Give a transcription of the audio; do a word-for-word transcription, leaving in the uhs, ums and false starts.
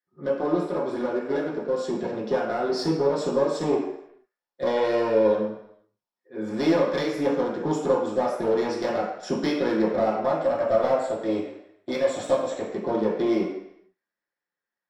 Με πολλούς τρόπους, δηλαδή βλέπετε πως η τεχνική ανάλυση μπορεί να σου δώσει ε, δύο-τρεις διαφορετικούς τρόπους βάσης θεωρίας για να σου πει το ίδιο πράγμα και να καταλάβεις ότι είναι σωστό το σκεπτικό γιατί